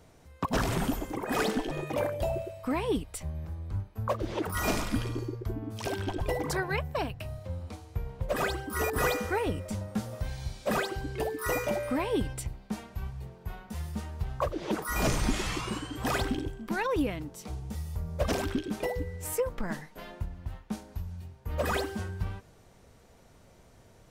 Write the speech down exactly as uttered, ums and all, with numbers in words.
Great! Terrific! Great! Great! Brilliant! Super!